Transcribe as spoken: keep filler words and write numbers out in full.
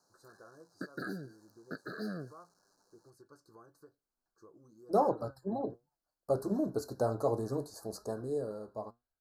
Donc sur Internet, ils savent que les données ne sont pas et qu'on ne sait pas ce qui va en être fait. Tu vois, où il y a non, pas tout le monde. Pas tout le monde, parce que tu as encore des gens qui se font scammer euh, par